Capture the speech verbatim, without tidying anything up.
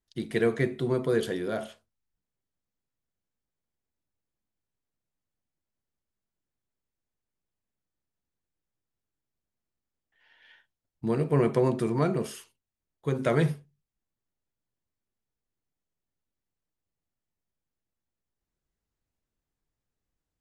y creo que tú me puedes ayudar. Bueno, pues me pongo en tus manos. Cuéntame.